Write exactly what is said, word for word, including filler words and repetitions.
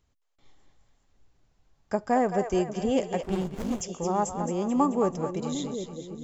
какая в этой игре опередить классного я не могу этого пережить